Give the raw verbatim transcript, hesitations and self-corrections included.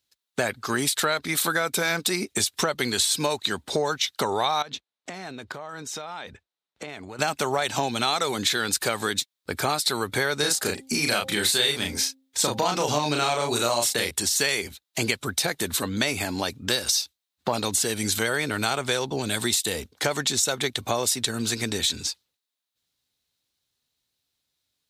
That grease trap you forgot to empty is prepping to smoke your porch, garage, and the car inside. And without the right home and auto insurance coverage, the cost to repair this could eat up your savings. So bundle home and auto with Allstate to save and get protected from mayhem like this. Bundled savings vary and are not available in every state. Coverage is subject to policy terms and conditions.